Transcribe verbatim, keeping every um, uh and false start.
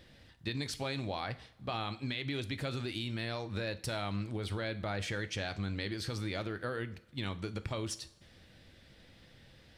Didn't explain why. Um, maybe it was because of the email that um, was read by Sherry Chapman. Maybe it was because of the other, or, you know, the, the post.